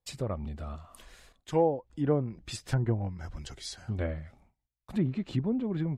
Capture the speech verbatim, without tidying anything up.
치더랍니다. 저 이런 비슷한 경험 해본 적 있어요. 네. 근데 이게 기본적으로 지금